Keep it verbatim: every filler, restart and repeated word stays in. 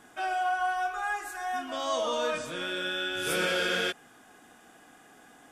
Moise.